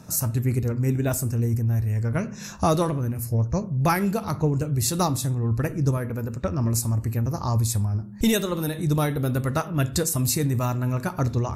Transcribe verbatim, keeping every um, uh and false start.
സർട്ടിഫിക്കറ്റുകൾ, മേൽവിലാസം തെളിയിക്കുന്ന രേഖകൾ, അതോടൊപ്പം തന്നെ ഫോട്ടോ, ബാങ്ക് അക്കൗണ്ട് വിശദാംശങ്ങൾ ഉൾപ്പെടെ ഇതുമായിട്ട് ബന്ധപ്പെട്ട് നമ്മൾ സമർപ്പിക്കേണ്ടത് ആവശ്യമാണ്. ഇനി അതോടൊപ്പം തന്നെ ഇതുമായിട്ട് ബന്ധപ്പെട്ട മറ്റ് സംശയ നിവാരണങ്ങൾക്ക് അടുത്തുള്ള